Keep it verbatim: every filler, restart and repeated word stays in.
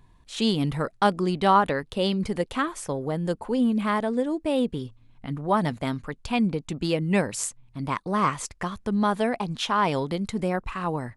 She and her ugly daughter came to the castle when the queen had a little baby, and one of them pretended to be a nurse, and at last got the mother and child into their power.